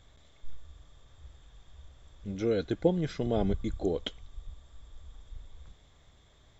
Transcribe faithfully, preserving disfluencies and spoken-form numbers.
джой а ты помнишь у мамы и кот